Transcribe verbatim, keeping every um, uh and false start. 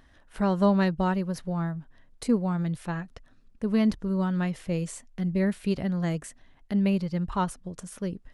For although my body was warm, too warm in fact, the wind blew on my face and bare feet and legs and made it impossible to sleep.